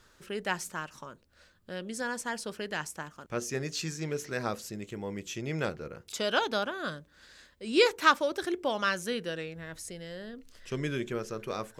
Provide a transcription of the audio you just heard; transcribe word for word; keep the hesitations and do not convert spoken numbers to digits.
سفره دسترخوان میزنن سر سفره دسترخوان. پس یعنی چیزی مثل هفت سینی که ما میچینیم ندارن؟ چرا دارن. یه تفاوت خیلی بامزه‌ای داره این هفت سینه، چون میدونی که مثلا تو افغان